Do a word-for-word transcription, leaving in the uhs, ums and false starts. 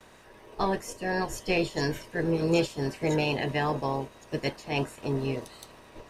All external stations for munitions remain available with the tanks in use.